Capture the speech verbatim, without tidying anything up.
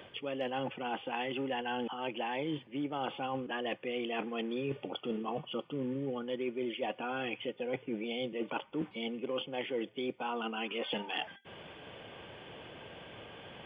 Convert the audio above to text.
soit la langue française ou la langue anglaise, vivent ensemble dans la paix et l'harmonie pour tout le monde. Surtout nous, on a des villégiateurs, et cetera, qui viennent de partout. Et une grosse majorité parle en anglais seulement.